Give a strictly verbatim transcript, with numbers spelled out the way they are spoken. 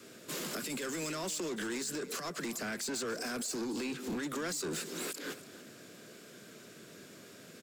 I think everyone also agrees that property taxes are absolutely regressive.